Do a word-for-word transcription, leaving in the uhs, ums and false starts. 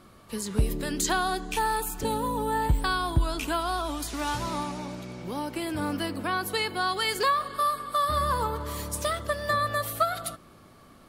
Cause we've been taught that's the way our world goes round. Walking on the grounds we've always known, stepping on the foot.